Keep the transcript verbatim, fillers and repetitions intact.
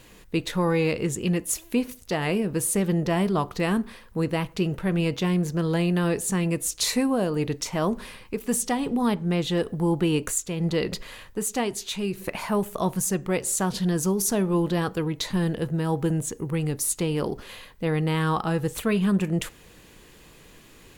Victoria is in its fifth day of a seven-day lockdown, with Acting Premier James Merlino saying it's too early to tell if the statewide measure will be extended. The state's Chief Health Officer Brett Sutton has also ruled out the return of Melbourne's Ring of Steel. There are now over three hundred twenty